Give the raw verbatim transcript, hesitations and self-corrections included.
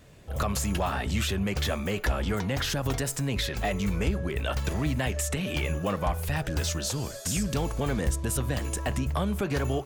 Come see why you should make Jamaica your next travel destination, and you may win a three-night stay in one of our fabulous resorts. You don't want to miss this event at the unforgettable